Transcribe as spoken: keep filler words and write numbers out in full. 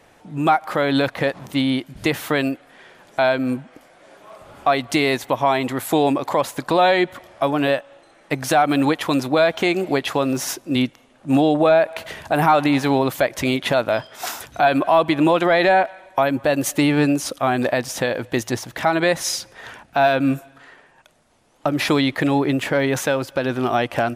macro look at the different um, ideas behind reform across the globe. I want to examine which one's working, which ones need more work, and how these are all affecting each other. Um, I'll be the moderator. I'm Ben Stevens. I'm the editor of Business of Cannabis. Um, I'm sure you can all intro yourselves better than I can.